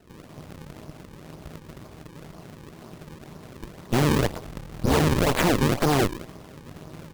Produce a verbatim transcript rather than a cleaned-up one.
Нет, я не хочу металл.